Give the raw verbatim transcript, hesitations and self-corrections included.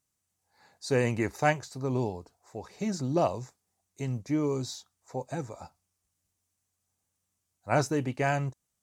saying, "Give thanks to the Lord, for his love endures forever." And as they began